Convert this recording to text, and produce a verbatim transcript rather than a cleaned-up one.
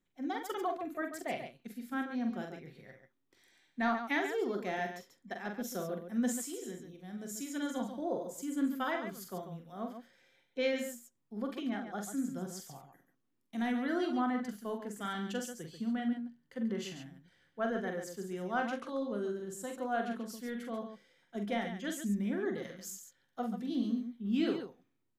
And that's what I'm hoping for today. If you find me, I'm glad that you're here. Now, as we look at the episode and the season even, the season as a whole, season five of Skull Meatloaf is looking at lessons thus far. And I really wanted to focus on just the human condition, whether that is physiological, whether that is psychological, spiritual, again, just narratives of being you.